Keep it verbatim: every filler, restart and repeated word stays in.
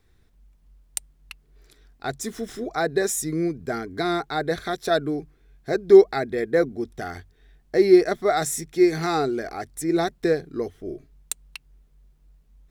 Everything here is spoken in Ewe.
Ati ƒuƒu aɖe si ŋu da gã aɖe xatsa ɖo hedo aɖe ɖe gota eye eƒe asike hã le ati la te lɔƒo.